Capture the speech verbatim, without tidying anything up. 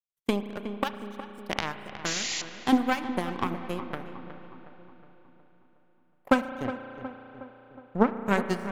Think of questions to ask her and write them on paper. Question: what are the